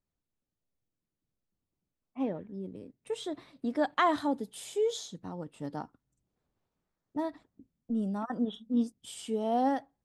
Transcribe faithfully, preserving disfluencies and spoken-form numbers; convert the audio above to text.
太有毅力，就是一个爱好的驱使吧，我觉得。那你呢？你你学